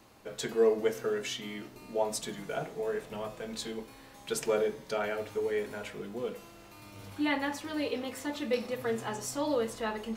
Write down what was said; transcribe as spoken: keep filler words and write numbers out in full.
to grow with her if she wants to do that, or if not, then to just let it die out the way it naturally would. Yeah, and that's really, it makes such a big difference as a soloist to have a